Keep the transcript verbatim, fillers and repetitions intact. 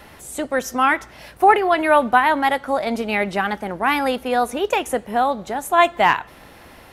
Super smart. forty-one-year-old biomedical engineer Jonathan Riley feels he takes a pill just like that.